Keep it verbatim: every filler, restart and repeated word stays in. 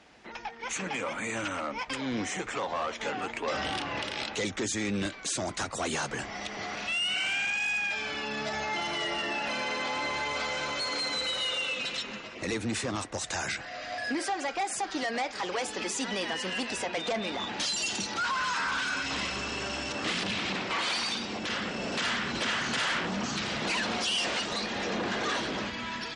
Ce n'est rien. Mmh, c'est Clorage, calme-toi. Quelques-unes sont incroyables. Elle est venue faire un reportage. Nous sommes à quinze cents kilomètres à l'ouest de Sydney, dans une ville qui s'appelle Gamula.